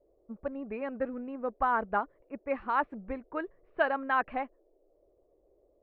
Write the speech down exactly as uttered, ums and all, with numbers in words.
Company ਦੇ ਅੰਦਰੂਨੀ ਵਪਾਰ ਦਾ ਇਤਿਹਾਸ ਬਿਲਕੁਲ ਸ਼ਰਮਨਾਕ ਹੈ।